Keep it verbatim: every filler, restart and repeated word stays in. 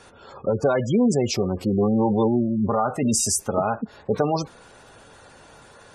Это один зайчонок или у него был брат или сестра? Это может...